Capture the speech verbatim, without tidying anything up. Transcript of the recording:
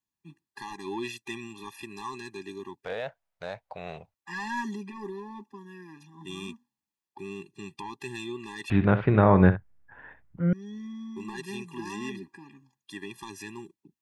Cara, hoje temos a final, né, da Liga Europeia, né, com... Ah, Liga Europa, né? Uhum. E com, com Tottenham e United. E na final, né? Hum, o United, inclusive, cara, que vem fazendo